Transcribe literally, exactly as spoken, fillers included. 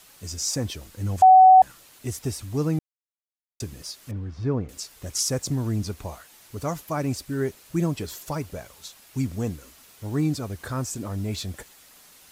is essential in over. It's this willingness and resilience that sets Marines apart. With our fighting spirit, we don't just fight battles, we win them. Marines are the constant our nation